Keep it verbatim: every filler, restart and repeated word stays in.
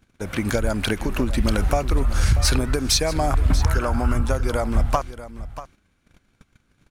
prin care am trecut ultimele patru, să ne dăm seama că la un moment dat eram la patru.